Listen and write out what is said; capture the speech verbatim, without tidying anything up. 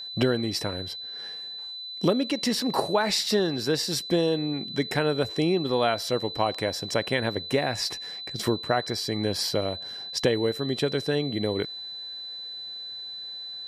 during these times. Let me get to some questions. This has been the kind of the theme of the last several podcasts, since I can't have a guest because we're practicing this uh, stay away from each other thing. You know what it